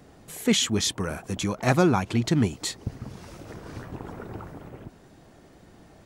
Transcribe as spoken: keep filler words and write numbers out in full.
fish whisperer that you're ever likely to meet.